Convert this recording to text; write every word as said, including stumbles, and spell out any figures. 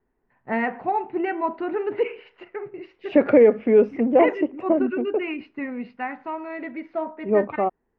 Ee, komple motorunu değiştirmişler. Şaka yapıyorsun Evet, gerçekten. motorunu değiştirmişler. Sonra öyle bir sohbet Yok eder.